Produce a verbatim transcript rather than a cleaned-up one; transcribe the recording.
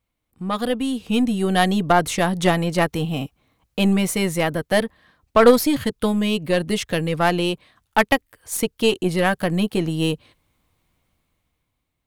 مغربی ہند یونانی بادشاہ جانے جاتے ہیں ان میں سے زیادہ تر پڑوسی خطوں میں گردش کرنے والے اٹک سکے اجرا کرنے کے لیے